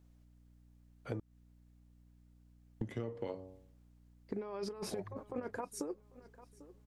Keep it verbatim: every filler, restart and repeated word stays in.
Ein Körper. Genau, also das ist der Kopf von der Katze.